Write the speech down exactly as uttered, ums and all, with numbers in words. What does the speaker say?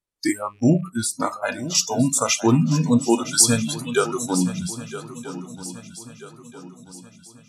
Der Bug ist nach einigen Stunden verschwunden und wurde bisher nicht wiedergefunden.